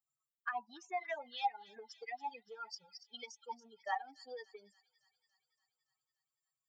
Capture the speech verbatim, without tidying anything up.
Allí se reunieron los tres religiosos y les comunicaron su detención.